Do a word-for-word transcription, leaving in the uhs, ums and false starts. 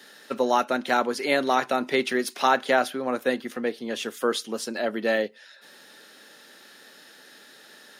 of the Locked On Cowboys and Locked On Patriots podcast. We want to thank you for making us your first listen every day.